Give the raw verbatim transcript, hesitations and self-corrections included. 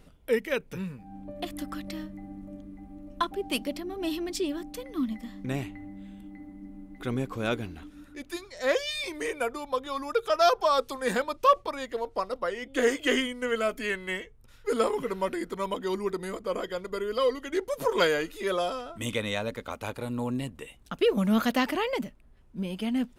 ඒක ඇත්ත. එතකොට අපි දිගටම මෙහෙම ජීවත් වෙන්න ඕනේද? නෑ. ක්‍රමයක් හොයාගන්න. ඉතින් ඇයි මේ නඩුව මගේ ඔලුවට කඩාපාතුනේ? හැම තප්පරයකම පන බයි ගහි ගහි ඉන්න වෙලා තියෙන්නේ. වෙලාවකට මට හිතෙනවා මගේ ඔලුවට මේව තරහා ගන්න බැරි වෙලා ඔලු ගෙඩිය පුපුරලා යයි කියලා. මේ ගැන යාලක කතා කරන්න ඕනේ නැද්ද? අපි මොනවා කතා කරන්නද? මේ ගැන